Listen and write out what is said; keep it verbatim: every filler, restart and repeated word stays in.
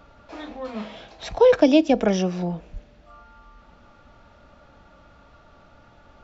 сколько лет я проживу